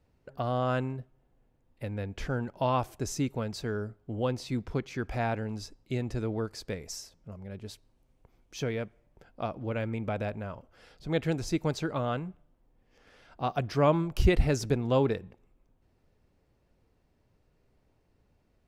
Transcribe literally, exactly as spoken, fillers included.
on and then turn off the sequencer once you put your patterns into the workspace. And I'm going to just show you uh, what I mean by that now. So I'm going to turn the sequencer on. Uh, a drum kit has been loaded.